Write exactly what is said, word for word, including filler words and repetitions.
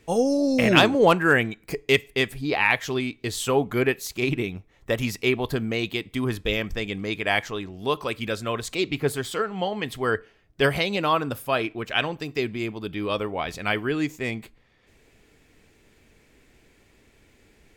Oh. And I'm wondering if if he actually is so good at skating that he's able to make it, do his B A M thing, and make it actually look like he doesn't know how to skate, because there's certain moments where they're hanging on in the fight, which I don't think they would be able to do otherwise. And I really think